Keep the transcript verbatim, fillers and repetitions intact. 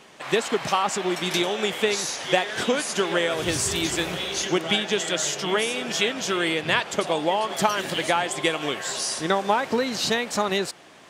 This could possibly be the only thing that could derail his season, would be just a strange injury, and that took a long time for the guys to get him loose. You know, Mike Lee's shanks on his